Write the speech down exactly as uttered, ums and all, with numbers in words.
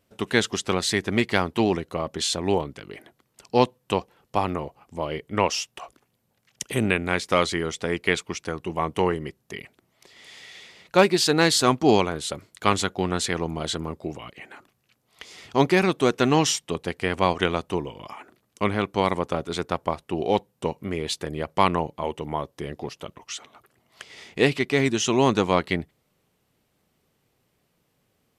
keskustella siitä, mikä on tuulikaapissa luontevin. Otto, pano vai nosto. Ennen näistä asioista ei keskusteltu, vaan toimittiin. Kaikissa näissä on puolensa kansakunnan sielunmaiseman kuvaajina. On kerrottu, että nosto tekee vauhdilla tuloaan. On helppo arvata, että se tapahtuu ottomiesten ja panoautomaattien kustannuksella. Ehkä kehitys on luontevaakin.